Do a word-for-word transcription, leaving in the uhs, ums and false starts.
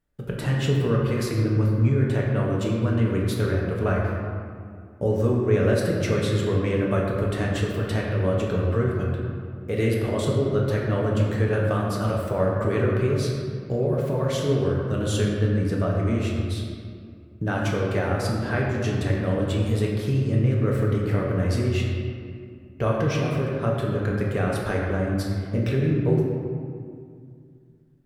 the potential for replacing them with newer technology when they reach their end of life. Although realistic choices were made about the potential for technological improvement, it is possible that technology could advance at a far greater pace or far slower than assumed in these evaluations. Natural gas and hydrogen technology is a key enabler for decarbonisation. Doctor Shafford had to look at the gas pipelines, including both